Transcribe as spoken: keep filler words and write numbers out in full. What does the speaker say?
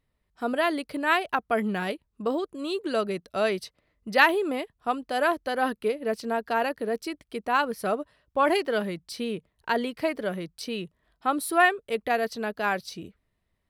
हमरा लिखनाय आ पढ़नाय बहुत नीक लगैत अछि जाहिमे हम तरह तरह के रचनाकारक रचित किताबसब पढ़ैत रहैत छी आ लिखैत रहैत छी, हम स्वयं एकटा रचनाकार छी।